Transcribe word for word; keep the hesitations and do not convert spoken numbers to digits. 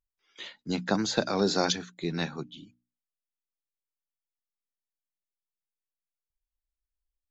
Někam se ale zářivky nehodí.